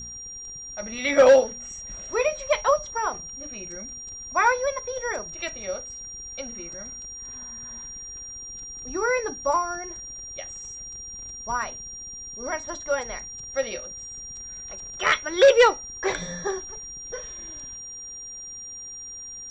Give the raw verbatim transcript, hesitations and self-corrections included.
I've been eating oats. Where did you get oats from? The feed room. Why were you in the feed room? To get the oats. In the feed room. You were in the barn? Yes. Why? We weren't supposed to go in there. For the oats. I can't believe you!